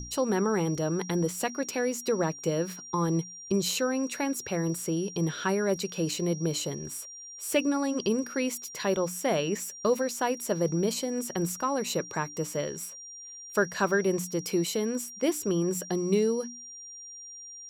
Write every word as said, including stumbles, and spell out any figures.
Memorandum and the Secretary's Directive on Ensuring Transparency in Higher Education Admissions, signaling increased Title six oversights of admissions and scholarship practices. For covered institutions, this means a new